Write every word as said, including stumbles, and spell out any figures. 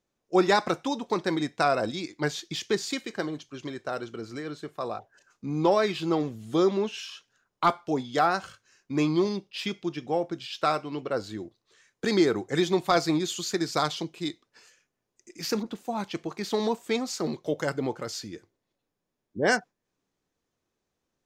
olhar para tudo quanto é militar ali, mas especificamente para os militares brasileiros e falar: nós não vamos apoiar nenhum tipo de golpe de Estado no Brasil. Primeiro, eles não fazem isso se eles acham que... Isso é muito forte, porque isso é uma ofensa a qualquer democracia, né?